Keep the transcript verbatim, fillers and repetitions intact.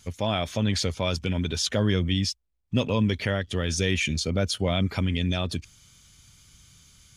so far, our funding so far has been on the discovery of these, not on the characterization. So that's where I'm coming in now to